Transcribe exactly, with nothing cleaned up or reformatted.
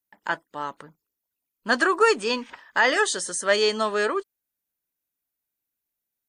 от папы. На другой день Алеша со своей новой ручкой